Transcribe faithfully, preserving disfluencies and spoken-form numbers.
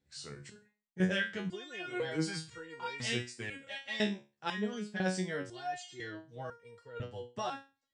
surgery. They're completely unaware. This is pretty basic standard. And I know his passing yards last year weren't incredible, but